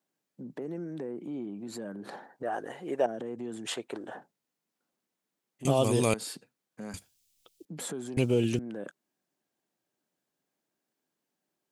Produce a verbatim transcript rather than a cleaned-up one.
Benim de iyi, güzel. Yani idare ediyoruz bir şekilde. Abi Vallahi s- Heh. sözünü böldüm de